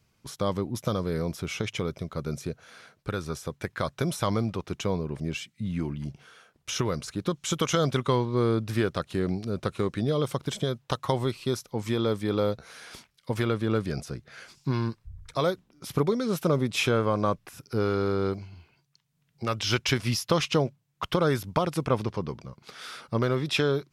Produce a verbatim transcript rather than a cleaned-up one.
ustawy ustanawiający sześcioletnią kadencję prezesa T K. Tym samym dotyczy on również Julii Przyłębskiej. To przytoczyłem tylko dwie takie, takie opinie, ale faktycznie takowych jest o wiele, wiele, o wiele, wiele więcej. Ale spróbujmy zastanowić się nad, nad rzeczywistością, która jest bardzo prawdopodobna. A mianowicie